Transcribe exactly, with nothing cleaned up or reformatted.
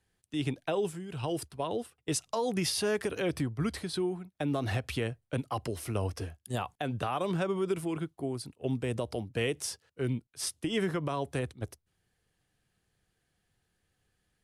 Tegen elf uur, half twaalf, is al die suiker uit je bloed gezogen en dan heb je een appelflaute. Ja. En daarom hebben we ervoor gekozen om bij dat ontbijt een stevige maaltijd met